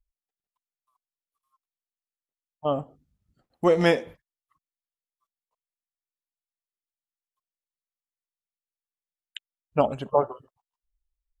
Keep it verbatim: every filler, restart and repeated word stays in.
Ah. Ouais, mais non, j'ai pas.